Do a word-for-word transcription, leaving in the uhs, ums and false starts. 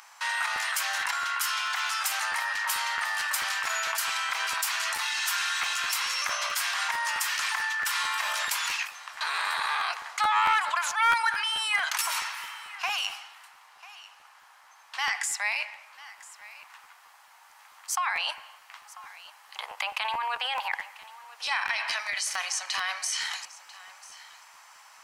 Max, right? Max, right? Sorry. Sorry. I didn't think anyone would be in here. Yeah, I come here to study sometimes.